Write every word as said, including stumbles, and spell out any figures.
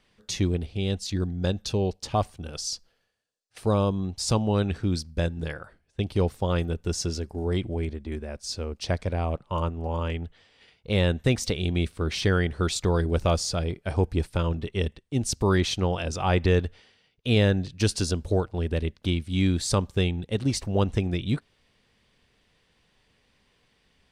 to enhance your mental toughness from someone who's been there. I think you'll find that this is a great way to do that. So check it out online. And thanks to Amy for sharing her story with us. I, I hope you found it inspirational as I did. And just as importantly, that it gave you something, at least one thing that you